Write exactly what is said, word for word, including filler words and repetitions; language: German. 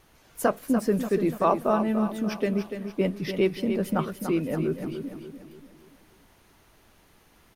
Zapfen sind für die Farbwahrnehmung zuständig, während die Stäbchen das Nachtsehen ermöglichen.